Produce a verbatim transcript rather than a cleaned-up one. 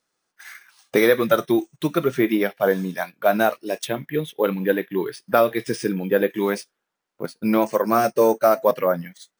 Te quería preguntar tú, ¿tú qué preferirías para el Milan? ¿Ganar la Champions o el Mundial de Clubes? Dado que este es el Mundial de Clubes, pues nuevo formato cada cuatro años.